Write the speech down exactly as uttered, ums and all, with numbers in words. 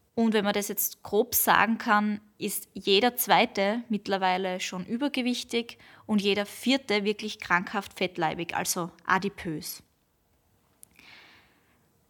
Und wenn man das jetzt grob sagen kann, ist jeder Zweite mittlerweile schon übergewichtig und jeder Vierte wirklich krankhaft fettleibig, also adipös.